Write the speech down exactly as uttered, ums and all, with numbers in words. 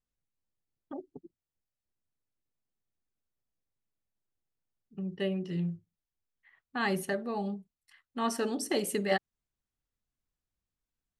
Entendi. Ah, isso é bom. Nossa, eu não sei se